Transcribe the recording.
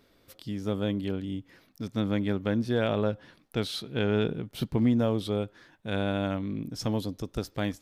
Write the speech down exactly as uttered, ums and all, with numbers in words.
za węgiel i że ten węgiel będzie, ale też e, przypominał, że e, samorząd to też państwo